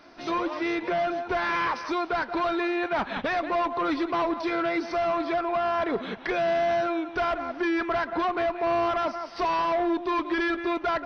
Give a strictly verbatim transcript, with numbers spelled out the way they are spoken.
do gigantaço da colina, Ebon Cruz de Maltino em São Januário, canta, vibra, comemora, solta o grito da